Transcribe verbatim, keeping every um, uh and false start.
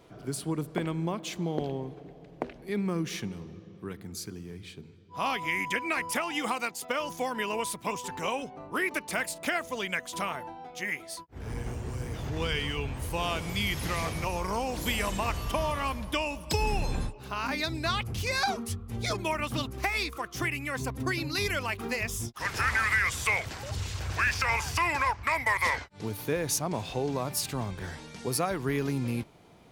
This would have been a much more emotional reconciliation. Ah, Yi, didn't I tell you how that spell formula was supposed to go? Read the text carefully next time. Jeez. I am not cute! You mortals will pay for treating your supreme leader like this! Continue the assault! We shall soon outnumber them! With this, I'm a whole lot stronger. Was I really need...